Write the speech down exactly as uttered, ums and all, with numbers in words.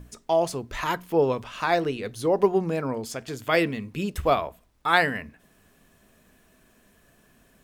It's also packed full of highly absorbable minerals such as vitamin B twelve, iron,